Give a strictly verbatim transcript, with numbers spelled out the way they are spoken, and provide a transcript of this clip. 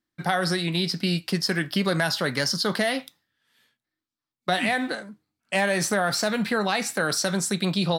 powers that you need to be considered Keyblade Master, I guess it's okay. But and and as there are seven pure lights, there are seven sleeping keyhole